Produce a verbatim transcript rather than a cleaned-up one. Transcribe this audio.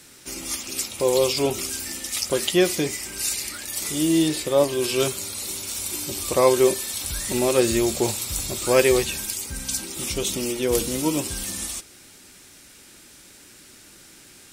Положу пакеты и сразу же отправлю в морозилку отваривать. Ничего с ними делать не буду.